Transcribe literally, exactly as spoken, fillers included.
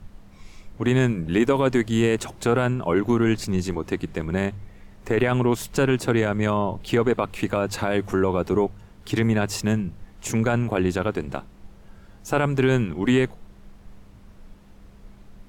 우리는 리더가 되기에 적절한 얼굴을 지니지 못했기 때문에 대량으로 숫자를 처리하며 기업의 바퀴가 잘 굴러가도록 기름이나 치는 중간 관리자가 된다. 사람들은 우리의